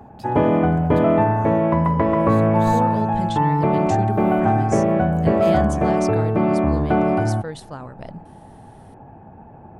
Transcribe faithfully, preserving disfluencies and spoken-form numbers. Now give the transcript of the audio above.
Today we're going to talk about... Poor old pensioner had been true to her promise, and Anne's last garden was blooming like his first flower bed.